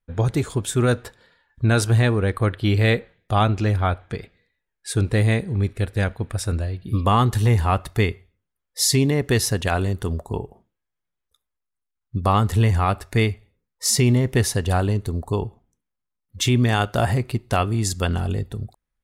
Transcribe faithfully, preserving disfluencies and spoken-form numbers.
बहुत ही खूबसूरत नज़्म है, वो रिकॉर्ड की है बांध ले हाथ पे। सुनते हैं, उम्मीद करते हैं आपको पसंद आएगी। बांध ले हाथ पे, सीने पे सजा लें तुमको, बांध ले हाथ पे, सीने पे सजा लें तुमको, जी में आता है कि तावीज़ बना लें तुमको।